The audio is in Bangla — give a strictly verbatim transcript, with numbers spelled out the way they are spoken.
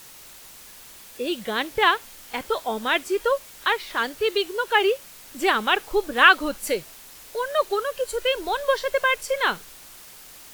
এই গানটা এত অমার্জিত আর শান্তি বিঘ্নকারী যে আমার খুব রাগ হচ্ছে। অন্য কোনো কিছুতেই মন বসাতে পারছি না।